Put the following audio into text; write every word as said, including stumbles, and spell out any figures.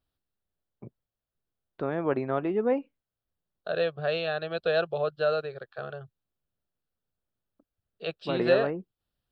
तुम्हें बड़ी नॉलेज है भाई। अरे भाई आने में तो यार बहुत ज्यादा देख रखा है मैंने। एक चीज बढ़िया है, भाई।